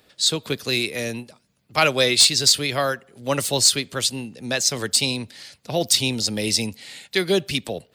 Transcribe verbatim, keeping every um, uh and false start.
so quickly. And by the way, she's a sweetheart, wonderful, sweet person. Met some of her team. The whole team is amazing. They're good people.